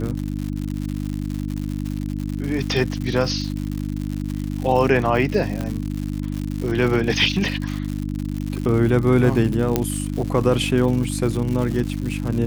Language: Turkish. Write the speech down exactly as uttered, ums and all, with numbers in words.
Ted biraz ağır enayi de yani öyle böyle değil. Öyle böyle ha. değil ya, o, o kadar şey olmuş, sezonlar geçmiş, hani